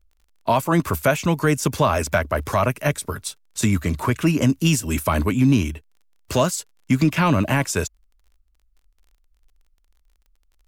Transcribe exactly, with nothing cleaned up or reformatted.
Offering professional-grade supplies backed by product experts so you can quickly and easily find what you need. Plus, you can count on access